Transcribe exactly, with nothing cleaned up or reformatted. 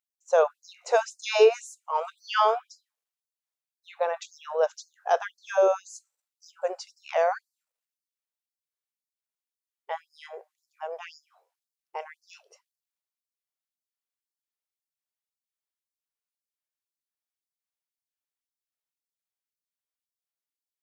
So toe stays on the ground. You're going to try to lift your other toes up into the air. And then come down and repeat.